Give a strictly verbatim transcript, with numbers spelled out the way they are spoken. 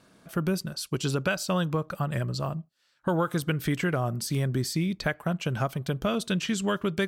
for Business, which is a best-selling book on Amazon. Her work has been featured on C N B C, TechCrunch, and Huffington Post, and she's worked with big